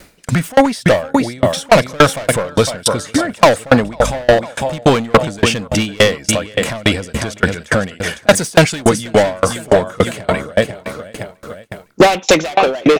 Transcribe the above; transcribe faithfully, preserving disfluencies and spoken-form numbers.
Before we start, we just want to clarify for our listeners, because here in California, we call people in your position D As, like the county has a district attorney. That's essentially what you are for Cook County, right? That's exactly right.